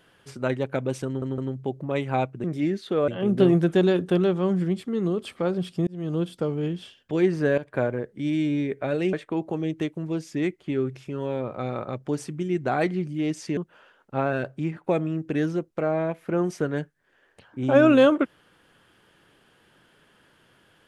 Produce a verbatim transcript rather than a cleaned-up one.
cidade acaba sendo um, um pouco mais rápida disso, É, então, entendeu? ainda até, le- até levar uns vinte minutos, quase uns quinze minutos, talvez. Pois é, cara. E além, acho que eu comentei com você que eu tinha a, a, a possibilidade de esse ano a, ir com a minha empresa para França, né? Aí eu E lembro